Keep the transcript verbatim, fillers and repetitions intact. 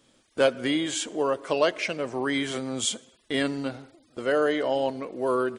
that these were a collection of reasons in the very own word